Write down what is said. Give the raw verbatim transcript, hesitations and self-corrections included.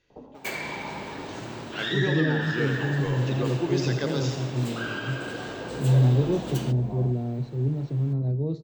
Un Il gouvernement italiano sì, vierge encore qui doit prouver sa capacité. En agosto, como por la segunda semana de agosto.